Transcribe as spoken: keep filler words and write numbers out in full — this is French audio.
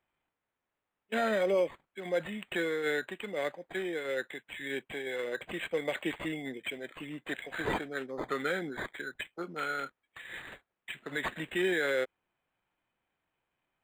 Bien, alors, on m'a dit que quelqu'un m'a raconté euh, que tu étais euh, actif dans le marketing, que tu as une activité professionnelle dans ce domaine. Est-ce que tu peux me, tu peux m'expliquer euh,